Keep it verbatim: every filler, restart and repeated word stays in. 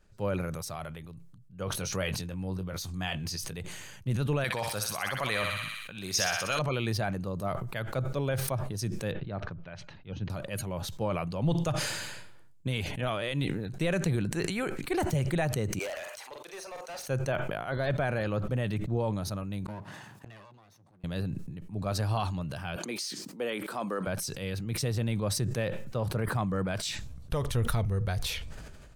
spoilerita saada niin Doctor Strange in the Multiverse of Madnessista, niin niitä tulee kohta aika paljon lisää, todella paljon lisää, niin tuota, käy katsomaan leffa ja sitten jatka tästä, jos nyt et halua spoilantua, mutta niin, no, en, tiedätte kyllä, te, ju, kyllä te, kyllä te tiedätte, mutta piti sanoa tästä, että aika epäreilu, että Benedict Wong on sanonut niin kuin hänen oman sukunimisen mukaan se hahmon tähän, että miksi Benedict Cumberbatch ei, miksei se niin kuin ole sitten tohtori Cumberbatch? doctor Cumberbatch.